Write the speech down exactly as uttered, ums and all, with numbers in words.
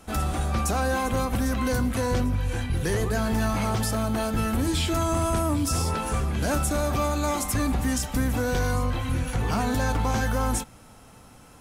Tired of the blame game, lay down your arms and ammunitions. Let everlasting peace prevail, and let bygones